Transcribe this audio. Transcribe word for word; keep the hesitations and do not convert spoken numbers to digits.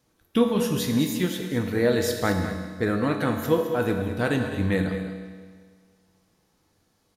Tuvo sus inicios en Real España, pero no alcanzó a debutar en Primera.